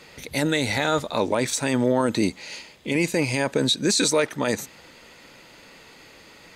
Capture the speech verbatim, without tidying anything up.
And they have a lifetime warranty. Anything happens, this is like my